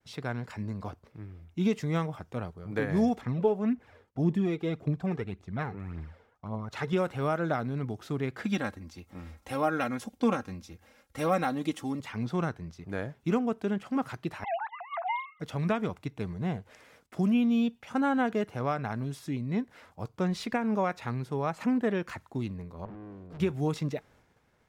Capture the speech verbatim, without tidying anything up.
시간을 갖는 것. 음. 이게 중요한 것 같더라고요. 네. 이 방법은 모두에게 공통되겠지만 음. 어, 자기와 대화를 나누는 목소리의 크기라든지 음. 대화를 나누는 속도라든지 대화 나누기 좋은 장소라든지 네. 이런 것들은 정말 각기 다 정답이 없기 때문에 본인이 편안하게 대화 나눌 수 있는 어떤 시간과 장소와 상대를 갖고 있는 것 이게 무엇인지